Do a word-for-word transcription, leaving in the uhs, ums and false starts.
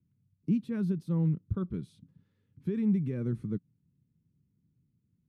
Each has its own purpose, fitting together for the